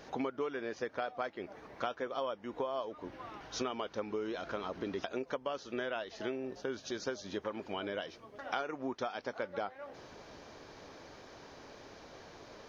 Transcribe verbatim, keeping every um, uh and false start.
kuma dole ne sai ka parking ka kai awa biyu ko awa uku suna ma tambayoyi akan abin da in ka ba su naira ashirin sai su ce sai su jefar muku ma naira ashirin an rubuta a takarda